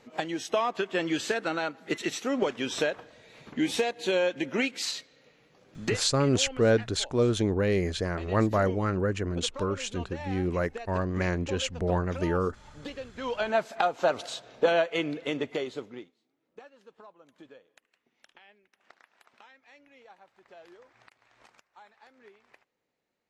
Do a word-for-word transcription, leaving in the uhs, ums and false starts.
And you started and you said, and I, it's, it's true what you said, you said uh, the Greeks... The sun spread disclosing rays, and one by one regiments burst into view like armed men just born of the earth. Didn't do enough efforts uh, in, in the case of Greece. That is the problem today. And I'm angry, I have to tell you. I'm angry